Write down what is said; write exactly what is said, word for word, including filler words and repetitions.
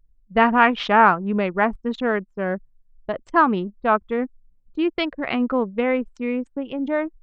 That I shall, you may rest assured, sir. But tell me, doctor, do you think her ankle very seriously injured?